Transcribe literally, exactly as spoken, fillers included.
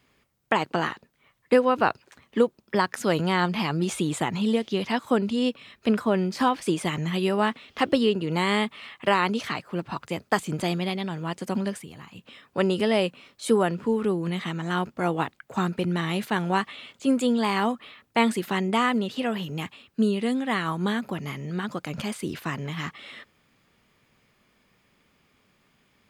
แปลกประหลาดเรียกว่าแบบรูปลักษณ์สวยงามแถมมีสีสันให้เลือกเยอะถ้าคนที่เป็นคนชอบสีสันนะคะเยอะว่าถ้าไปยืนอยู่หน้าร้านที่ขายคูลาพ็อกจะตัดสินใจไม่ได้แน่นอนว่าจะต้องเลือกสีอะไรวันนี้ก็เลยชวนผู้รู้นะคะมาเล่าประวัติความเป็นมาให้ฟังว่าจริงๆแล้วแปรงสีฟันด้ามนี้ที่เราเห็นเนี่ยมีเรื่องราวมากกว่านั้นมากกว่ากันแค่สีฟันนะคะ